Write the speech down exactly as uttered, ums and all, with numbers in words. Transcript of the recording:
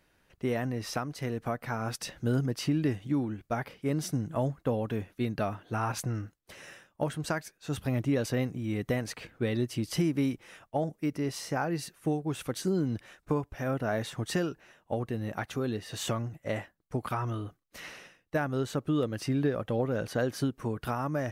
Det er en samtale-podcast med Mathilde Juel Bak Jensen og Dorte Winther Larsen. Og som sagt, så springer de altså ind i dansk reality-tv og et særligt fokus for tiden på Paradise Hotel og den aktuelle sæson af programmet. Dermed så byder Mathilde og Dorte altså altid på drama